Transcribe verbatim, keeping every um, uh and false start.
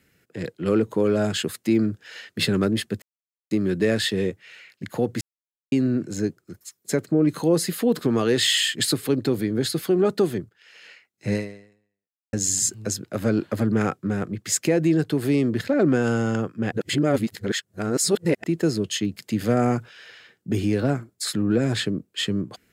לא לכל השופטים, מי שלמד משפטים יודע שלקרוא פסקין זה קצת כמו לקרוא ספרות, כלומר יש, יש סופרים טובים ויש סופרים לא טובים. אז, אז, אבל, אבל מה, מה, מפסקי הדין הטובים, בכלל, מה, מהדשים הערבית, הסוטטית הזאת שהיא כתיבה בהירה, צלולה, ש, ש